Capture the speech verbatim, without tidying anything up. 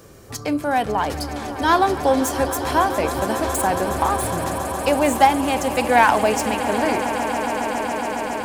Infrared light. Nylon forms hooks perfect for the hook side of the fastener. It was then he had to figure out a way to make the loop.